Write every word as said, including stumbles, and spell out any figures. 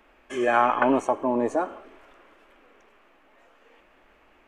यहाँ आउन सक्नुहुनेछ।